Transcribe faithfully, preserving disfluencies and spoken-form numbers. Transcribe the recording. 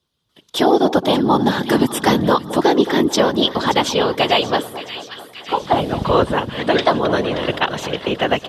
郷土と天文の博物館の曽我館長にお話を伺います。今回の講座、どういったものになるか教えていただけ